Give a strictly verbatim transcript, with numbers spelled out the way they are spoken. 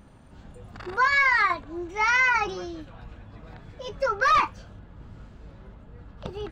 But, Daddy, itu bat. Itu